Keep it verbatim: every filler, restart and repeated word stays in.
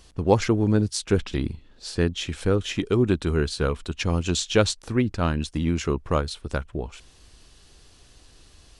The washerwoman at Streatley said she felt she owed it to herself to charge us just three times the usual price for that wash.